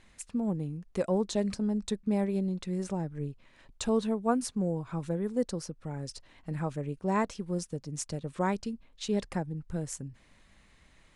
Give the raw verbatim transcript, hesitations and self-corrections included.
Next morning the old gentleman took Marian into his library, told her once more how very little surprised, and how very glad he was that instead of writing she had come in person.